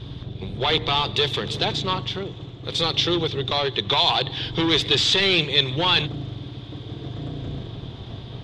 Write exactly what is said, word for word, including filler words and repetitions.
wipe out difference. That's not true. That's not true with regard to God, who is the same in one